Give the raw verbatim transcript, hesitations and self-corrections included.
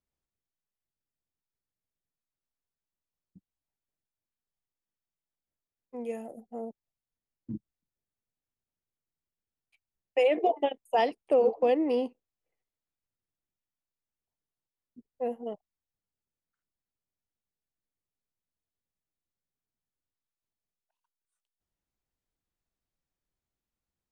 Ya, ajá. Pero más alto, Juani. Ajá.